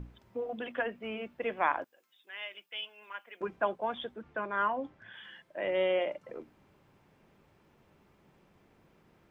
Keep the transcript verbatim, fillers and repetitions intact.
públicas e privadas, né? Ele tem uma atribuição constitucional, é,